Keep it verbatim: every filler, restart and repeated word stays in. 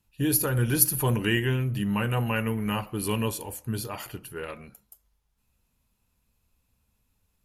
Hier ist eine Liste von Regeln, die meiner Meinung nach besonders oft missachtet werden.